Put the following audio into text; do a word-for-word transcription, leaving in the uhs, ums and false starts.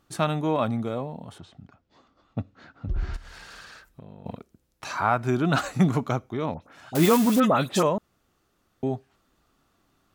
사는 거 아닌가요? 하셨습니다. 어, 다들은 아닌 것 같고요. 아, 이런 분들 많죠. 뭐